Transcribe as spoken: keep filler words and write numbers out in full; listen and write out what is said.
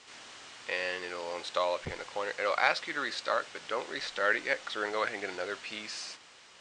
and it'll install up here in the corner. It'll ask you to restart, but don't restart it yet, because we're going to go ahead and get another piece